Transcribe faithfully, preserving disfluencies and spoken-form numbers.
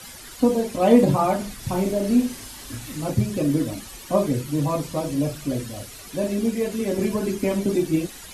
So they tried hard. Finally, nothing can be done. Okay, the horse was left like that. Then immediately everybody came to the king.